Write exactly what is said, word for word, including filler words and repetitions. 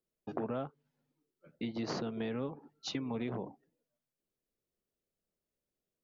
kwagura igisomero kimuriho